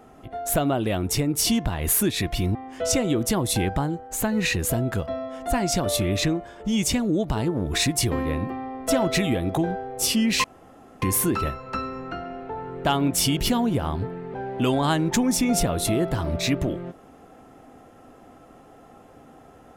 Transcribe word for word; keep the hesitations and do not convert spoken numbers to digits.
三万两千七百四十平，现有教学班三十三个，在校学生一千五百五十九人，教职员工七十四人。党旗飘扬，隆安中心小学党支部。